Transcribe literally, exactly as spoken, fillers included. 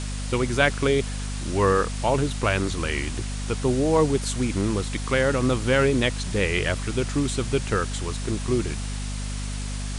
So exactly were all his plans laid that the war with Sweden was declared on the very next day after the truce of the Turks was concluded.